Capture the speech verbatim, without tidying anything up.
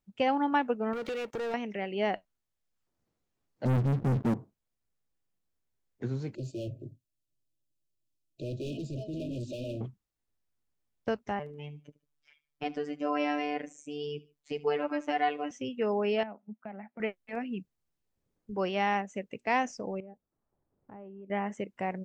queda uno mal porque uno no tiene pruebas en realidad. Ujú. Eso sí que es cierto. Todo tiene que ser con la verdad. Totalmente. Entonces yo voy a ver si, si vuelve a pasar algo así, yo voy a buscar las pruebas y voy a hacerte caso, voy a, a ir a acercarme